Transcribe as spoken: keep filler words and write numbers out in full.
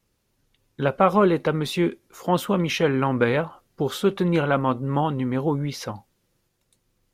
La parole est à Monsieur François-Michel Lambert, pour soutenir l'amendement numéro huit cents.